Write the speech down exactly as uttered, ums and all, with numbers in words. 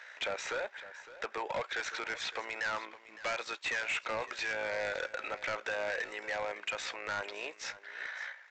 czasy. To był okres, który wspominam bardzo ciężko, gdzie naprawdę nie miałem czasu na nic.